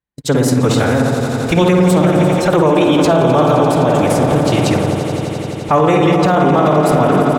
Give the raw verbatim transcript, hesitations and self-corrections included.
시점에 쓴 것이라면 디모데후서는 사도 바울이 이 차 로마 감옥 생활 중에 쓴 편지이지요. 바울의 일 차 로마 감옥 생활은